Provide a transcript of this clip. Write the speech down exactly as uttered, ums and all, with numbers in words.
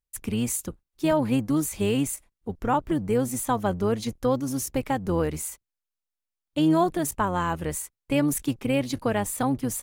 Cristo, que é o Rei dos Reis, o próprio Deus e Salvador de todos os pecadores. Em outras palavras, temos que crer de coração que o